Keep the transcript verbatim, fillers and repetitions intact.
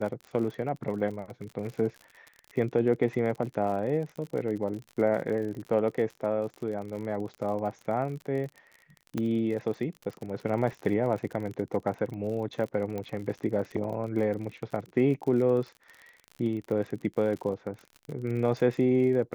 dar solución a problemas. Entonces, siento yo que sí me faltaba eso, pero igual la- el- todo lo que he estado estudiando me ha gustado bastante. Y eso sí, pues como es una maestría, básicamente toca hacer mucha, pero mucha investigación, leer muchos artículos y todo ese tipo de cosas. No sé si de